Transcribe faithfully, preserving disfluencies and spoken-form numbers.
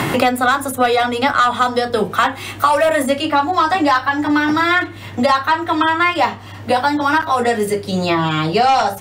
cancelan sesuai yang diingat. Alhamdulillah tuh kan, kalau udah rezeki kamu matanya nggak akan kemana, nggak akan kemana ya, nggak akan kemana kalau udah rezekinya. Yo.